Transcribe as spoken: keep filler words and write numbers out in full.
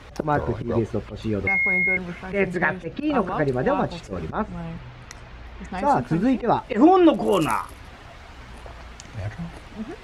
トマト、ヒゲソと塩で使ってキーの係までお待ちしております。さあ続いては絵本のコーナー。